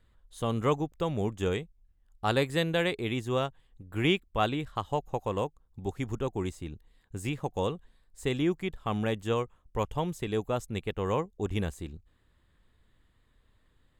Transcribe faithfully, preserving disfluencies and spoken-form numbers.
চন্দ্ৰগুপ্ত মৌৰ্যই আলেকজেণ্ডাৰে এৰি যোৱা গ্ৰীক পালি শাসকসকলক বশীভূত কৰিছিল, যিসকল চেলেউকিড সাম্ৰাজ্যৰ প্ৰথম চেলেউকাছ নিকেটৰৰ অধীন আছিল।